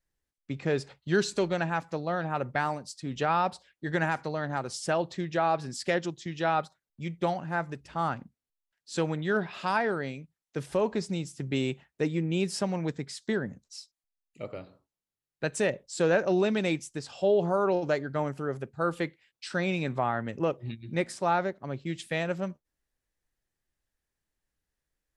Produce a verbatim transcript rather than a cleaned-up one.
because you're still going to have to learn how to balance two jobs. You're going to have to learn how to sell two jobs and schedule two jobs. You don't have the time. So when you're hiring, the focus needs to be that you need someone with experience. Okay. That's it. So that eliminates this whole hurdle that you're going through of the perfect training environment. Look, mm-hmm. Nick Slavik, I'm a huge fan of him.